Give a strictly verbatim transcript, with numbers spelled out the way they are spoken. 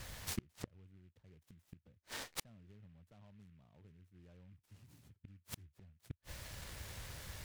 写起来，或是开个记事本。像有些什么账号密码，我可能就是要用记事笔这样子。